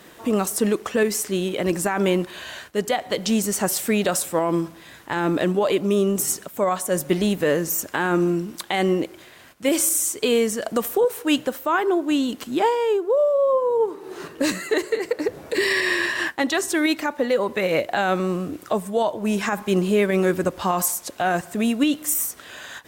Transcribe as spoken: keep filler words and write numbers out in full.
helping us to look closely and examine the debt that Jesus has freed us from um, and what it means for us as believers. Um, and this is the fourth week, the final week. Yay, woo! And just to recap a little bit um, of what we have been hearing over the past uh, three weeks,